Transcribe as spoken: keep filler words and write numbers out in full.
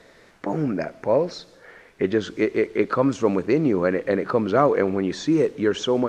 Boom, that pulse. It just, it, it, it comes from within you, and it, and it comes out. And when you see it, you're so much